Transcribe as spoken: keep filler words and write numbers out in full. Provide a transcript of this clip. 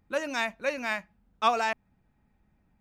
แล้วยังไงแล้วยังไงเอาอะไร